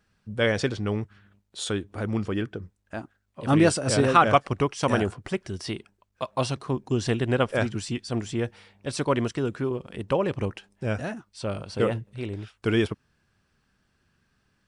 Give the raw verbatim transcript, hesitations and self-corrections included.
hver gang jeg sælger til nogen, så har jeg mulighed for at hjælpe dem. Ja. Og Jamen, jeg, altså, jeg har et ja. godt produkt, så er man ja. jo forpligtet til at også gå ud og sælge det, netop fordi, ja. du siger, som du siger, ellers så går de måske ud og køber et dårligere produkt. Ja. Ja. Så, så ja, helt enig. Det er det, jeg